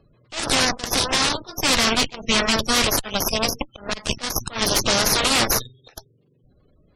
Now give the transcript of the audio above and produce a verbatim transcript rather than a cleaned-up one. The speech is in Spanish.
Esto ocasionó un considerable enfriamiento de las relaciones diplomáticas con los Estados Unidos.